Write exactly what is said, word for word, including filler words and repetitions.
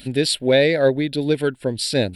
In this way are we delivered from sin.